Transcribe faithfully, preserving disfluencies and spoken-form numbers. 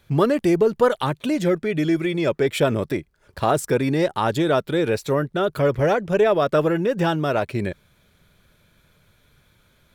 મને ટેબલ પર આટલી ઝડપી ડિલિવરીની અપેક્ષા નહોતી, ખાસ કરીને આજે રાત્રે રેસ્ટોરન્ટના ખળભળાટભર્યા વાતાવરણને ધ્યાનમાં રાખીને.